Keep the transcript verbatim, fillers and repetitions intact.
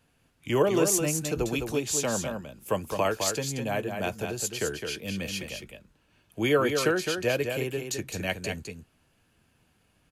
You're, You're listening, listening to the, to weekly, the weekly sermon, sermon from Clarkston, Clarkston United, United Methodist, Methodist Church, Church in Michigan. Michigan. We are, we are a church, church dedicated, dedicated to connecting, connecting